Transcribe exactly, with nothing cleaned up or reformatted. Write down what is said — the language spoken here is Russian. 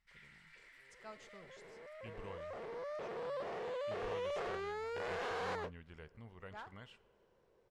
Цікаво, що лишиться. І брови. І брови стали більше внимання уделять. Ну, раніше, да? знаєш,